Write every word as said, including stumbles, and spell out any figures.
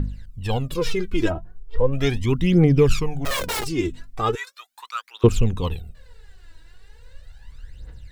যন্ত্রশিল্পীরা ছন্দের জটিল নিদর্শনগুলো বাজিয়ে তাদের দক্ষতা প্রদর্শন করেন।